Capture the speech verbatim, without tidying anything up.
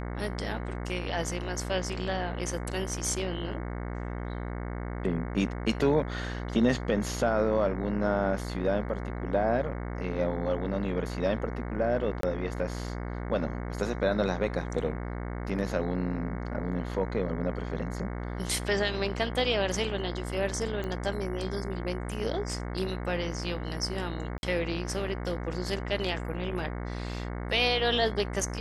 allá porque hace más fácil la, esa transición, ¿no? Sí. ¿Y, y tú tienes pensado alguna ciudad en particular eh, o alguna universidad en particular o todavía estás, bueno, estás esperando las becas, pero tienes algún algún enfoque o alguna preferencia? Pues a mí me encantaría Barcelona. Yo fui a Barcelona también en el dos mil veintidós y me pareció una ciudad muy chévere y sobre todo por su cercanía con el mar. Pero las becas que